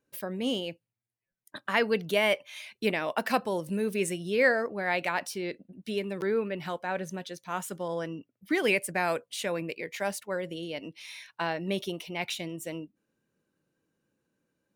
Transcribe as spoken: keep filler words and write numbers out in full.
For me, I would get, you know, a couple of movies a year where I got to be in the room and help out as much as possible. And really, it's about showing that you're trustworthy and uh, making connections and